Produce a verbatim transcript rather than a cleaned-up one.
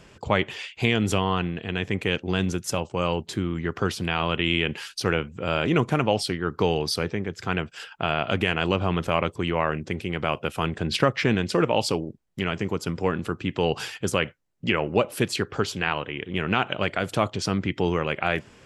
quite hands-on, and I think it lends itself well to your personality and sort of, uh, you know, kind of also your goals. So I think it's kind of, uh, again, I love how methodical you are in thinking about the fund construction, and sort of also, you know, I think what's important for people is like, you know, what fits your personality, you know, not like I've talked to some people who are like, I